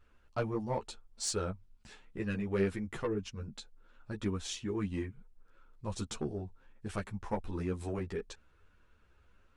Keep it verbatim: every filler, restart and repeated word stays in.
I will not, sir, in any way of encouragement, I do assure you. Not at all, if I can properly avoid it.